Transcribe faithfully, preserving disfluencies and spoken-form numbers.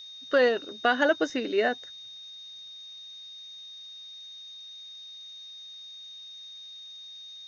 Pues baja la posibilidad.